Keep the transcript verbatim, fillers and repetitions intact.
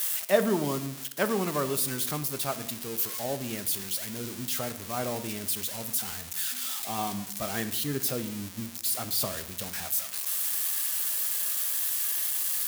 Everyone, every one of our listeners comes to the Top Knit Depot for all the answers. I know that we try to provide all the answers all the time, um, but I am here to tell you, I'm sorry, we don't have them.